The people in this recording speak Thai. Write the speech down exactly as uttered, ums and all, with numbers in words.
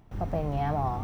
ก็เป็นอย่างเงี้ยหมอ